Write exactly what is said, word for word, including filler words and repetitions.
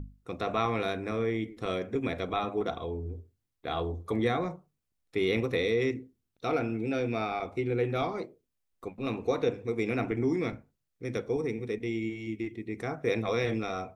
Còn Tà Bao là nơi thờ Đức Mẹ Tà Bao của đạo đạo Công giáo á, thì em có thể, đó là những nơi mà khi lên lên đó ấy, cũng là một quá trình, bởi vì nó nằm trên núi mà, nên Tà Cú thì em có thể đi đi đi, đi cáp. Thì anh hỏi em là